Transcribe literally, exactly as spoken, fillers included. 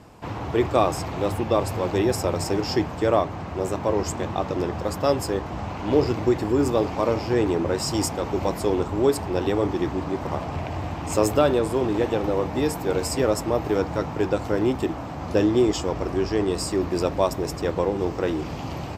Приказ государства-агрессора совершить теракт на Запорожской атомной электростанции может быть вызван поражением российско-оккупационных войск на левом берегу Днепра. Создание зоны ядерного бедствия Россия рассматривает как предохранитель дальнейшего продвижения сил безопасности и обороны Украины.